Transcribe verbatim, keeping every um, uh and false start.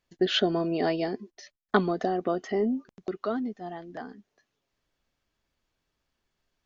نزد شما میآیند اما در باطن گرگان درنده‌اند.